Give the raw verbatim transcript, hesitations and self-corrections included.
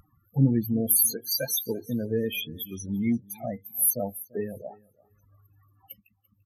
One of his most successful innovations was a new type of self-bailer.